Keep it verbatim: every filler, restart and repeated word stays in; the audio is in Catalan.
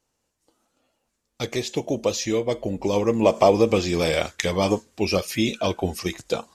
Aquesta ocupació va concloure amb la Pau de Basilea, que va posar fi al conflicte.